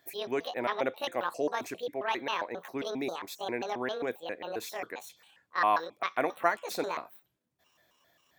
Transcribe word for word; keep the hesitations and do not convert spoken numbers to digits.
See, look, and I'm going to pick on a whole bunch of people right now, including me. I'm standing in the ring with you in the circus. Um, I don't practice enough.